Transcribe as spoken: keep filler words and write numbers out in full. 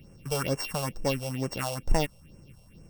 their external plugin with our pump